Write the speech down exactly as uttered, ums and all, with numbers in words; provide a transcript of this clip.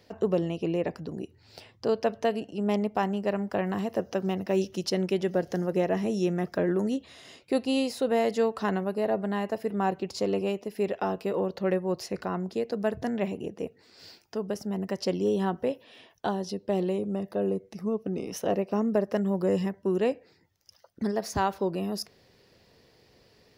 उबलने के लिए रख दूँगी। तो तब तक मैंने पानी गर्म करना है, तब तक मैंने कहा ये किचन के जो बर्तन वगैरह हैं ये मैं कर लूँगी, क्योंकि सुबह जो खाना वगैरह बनाया था फिर मार्केट चले गए थे, फिर आके और थोड़े बहुत से काम किए तो बर्तन रह गए थे। तो बस मैंने कहा चलिए यहाँ पे आज पहले मैं कर लेती हूँ अपने सारे काम। बर्तन हो गए हैं पूरे, मतलब साफ़ हो गए हैं। उस